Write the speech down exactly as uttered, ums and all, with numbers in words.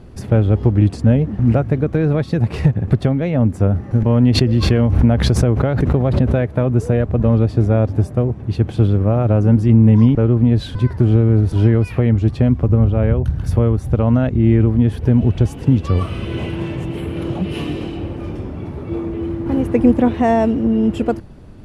w sferze publicznej. Dlatego to jest właśnie takie pociągające, bo nie siedzi się na krzesełkach, tylko właśnie tak jak ta Odyseja podąża się za artystą i się przeżywa razem z innymi. To również ci, którzy żyją swoim życiem, podążają w swoją stronę i również w tym uczestniczą. On jest takim trochę w przypadku